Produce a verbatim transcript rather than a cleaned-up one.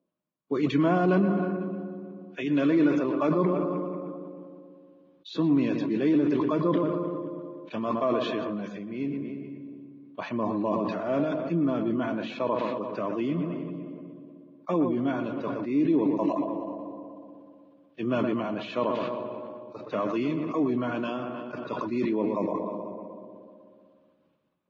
وإجمالا فإن ليلة القدر سميت بليلة القدر كما قال الشيخ ابن عثيمين رحمه الله تعالى إما بمعنى الشرف والتعظيم أو بمعنى التقدير والقضاء، إما بمعنى الشرف والتعظيم أو بمعنى التقدير والقضاء.